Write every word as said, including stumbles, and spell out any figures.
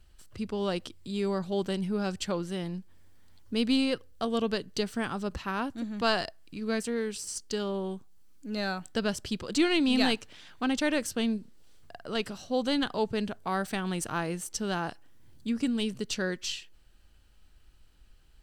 people like you or Holden who have chosen maybe a little bit different of a path, mm-hmm. but you guys are still yeah the best people. Do you know what I mean? Yeah. Like when I try to explain, like Holden opened our family's eyes to that you can leave the church